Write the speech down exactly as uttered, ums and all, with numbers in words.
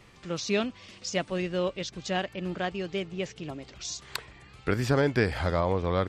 explosión se ha podido escuchar en un radio de diez kilómetros. Precisamente acabamos de hablar